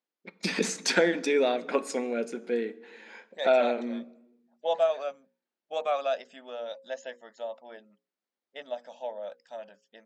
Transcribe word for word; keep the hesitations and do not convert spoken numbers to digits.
Just don't do that. I've got somewhere to be. Yeah, exactly. Um, what about um, what about like if you were, let's say for example, in in like a horror kind of in